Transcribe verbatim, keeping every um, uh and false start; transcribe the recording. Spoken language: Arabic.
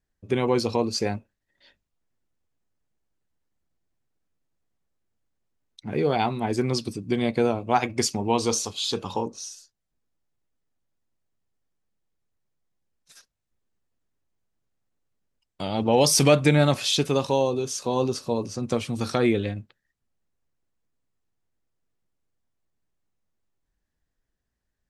الدنيا بايظه خالص يعني. ايوه يا عم، عايزين نظبط الدنيا كده، الواحد جسمه باظ يسطا في الشتاء خالص. أه بوظت بقى الدنيا انا في الشتاء ده خالص خالص خالص، انت مش متخيل يعني.